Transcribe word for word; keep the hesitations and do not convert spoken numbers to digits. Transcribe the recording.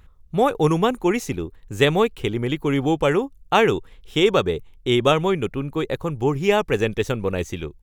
মই অনুমান কৰিছিলো যে মই খেলিমেলি কৰিবও পাৰোঁ আৰু সেইবাবে এইবাৰ মই নতুনকৈ এখন বঢ়িয়া প্ৰেজেণ্টেশ্যন বনাইছিলোঁ।